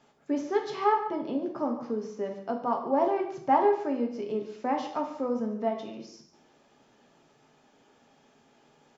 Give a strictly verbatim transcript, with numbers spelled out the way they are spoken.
Research have been inconclusive about whether it's better for you to eat fresh or frozen veggies.